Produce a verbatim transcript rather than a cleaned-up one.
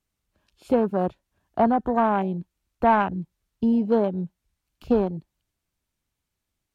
Llyfr, yn y blaen, dan, i ddim, cyn.